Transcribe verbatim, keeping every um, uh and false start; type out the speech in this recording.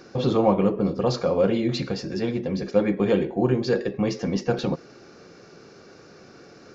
Lapsesurmaga lõppenud raske avarii üksikasjade selgitamiseks läbi põhjaliku uurimise, et mõista, mis täpsemalt